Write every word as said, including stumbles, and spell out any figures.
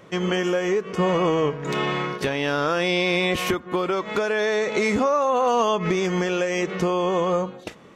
मिले थो चयाई शुक्र करे इहो भी मिले थो।